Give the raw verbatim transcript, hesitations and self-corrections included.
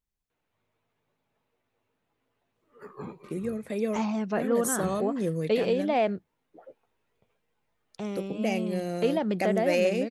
Kiểu vô phải vô À vậy rất là luôn á hả? Ủa, sớm, nhiều người ý canh ý lắm. là Tôi cũng đang, à, ý ơ, là mình tới canh đấy là mình vé. mới